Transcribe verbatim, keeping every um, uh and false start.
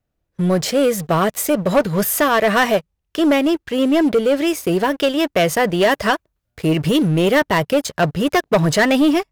मुझे इस बात से बहुत गुस्सा आ रहा है कि मैंने प्रीमियम डिलीवरी सेवा के लिए पैसा दिया था, फिर भी मेरा पैकेज अभी तक पहुँचा नहीं है।